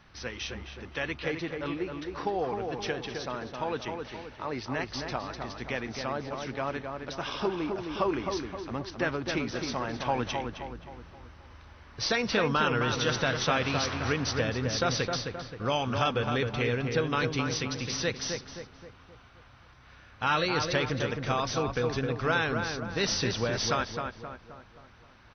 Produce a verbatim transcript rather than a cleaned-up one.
The dedicated elite core of the Church of Scientology. Ali's next task is to get inside what's regarded as the holy of holies amongst devotees of Scientology. Saint Hill Manor is just outside East Grinstead in Sussex. Ron Hubbard lived here until nineteen sixty-six. Ali is taken to the castle built in the grounds. This is where Scientology...